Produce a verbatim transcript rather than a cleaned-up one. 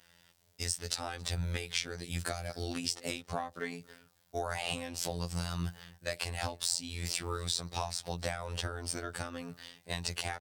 is the time to make sure that you've got at least a property or a handful of them that can help see you through some possible downturns that are coming and to capture